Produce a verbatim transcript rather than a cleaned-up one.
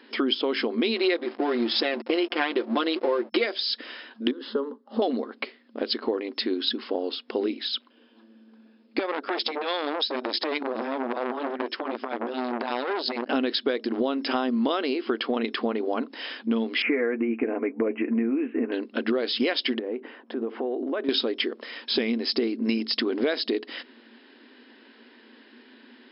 through social media before you send any kind of money or gifts. Do some homework. That's according to Sioux Falls Police. Governor Kristi Noem said the state will have about one hundred twenty-five million dollars in unexpected one-time money for twenty twenty-one. Noem shared the economic budget news in an address yesterday to the full legislature, saying the state needs to invest it.